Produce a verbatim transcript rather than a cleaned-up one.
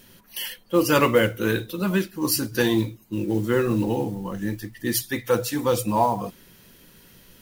Então, Zé Roberto, toda vez que você tem um governo novo, a gente cria expectativas novas.